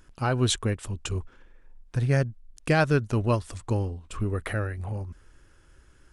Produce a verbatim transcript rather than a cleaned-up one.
I was grateful, too, that he had gathered the wealth of gold we were carrying home.